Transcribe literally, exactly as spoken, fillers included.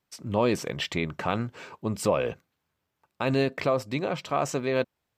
Neues entstehen kann und soll. Eine Klaus-Dinger-Straße wäre